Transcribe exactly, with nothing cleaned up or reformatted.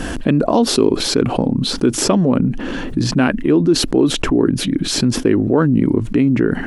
And also, said Holmes, that someone is not ill-disposed towards you, since they warn you of danger.